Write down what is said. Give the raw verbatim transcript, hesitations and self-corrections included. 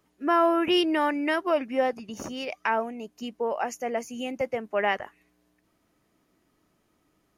Mourinho no volvió a dirigir a un equipo hasta la siguiente temporada.